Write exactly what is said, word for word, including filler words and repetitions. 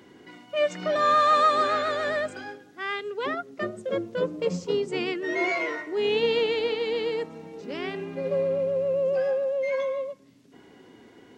his claws and welcomes little fishies in with gently